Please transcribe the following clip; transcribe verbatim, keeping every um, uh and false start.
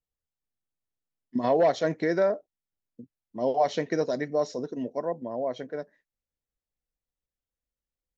ما هو عشان كده ما هو عشان كده تعريف بقى الصديق المقرب، ما هو عشان كده.